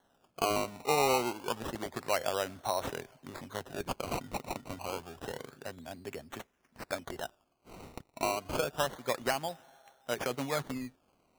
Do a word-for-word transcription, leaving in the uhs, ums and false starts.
Um, or obviously we could write our own parser using Kotlin um, from home, so, and, and again, just don't do that. Um, third class we've got YAML. Uh, so I've been working